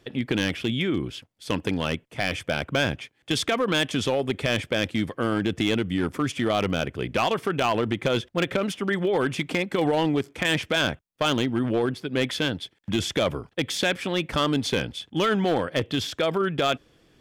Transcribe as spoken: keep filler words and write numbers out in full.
you can actually use, something like Cashback Match. Discover matches all the cash back you've earned at the end of your first year automatically, dollar for dollar, because when it comes to rewards, you can't go wrong with cash back. Finally, rewards that make sense. Discover. Exceptionally common sense. Learn more at discover dot com.